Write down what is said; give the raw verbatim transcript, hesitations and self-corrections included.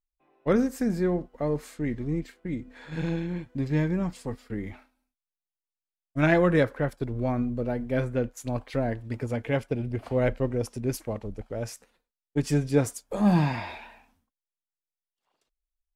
What does it say zero out of free? Do we need free? Do we have enough for free? I mean, I already have crafted one, but I guess that's not tracked because I crafted it before I progressed to this part of the quest, which is just... Uh,